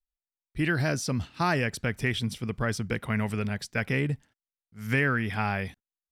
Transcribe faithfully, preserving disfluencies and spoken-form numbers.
Peter has some high expectations for the price of Bitcoin over the next decade. Very high.